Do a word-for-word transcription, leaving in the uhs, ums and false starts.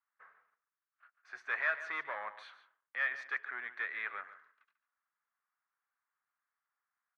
Es ist der Herr Zebaoth, er ist der König der Ehre.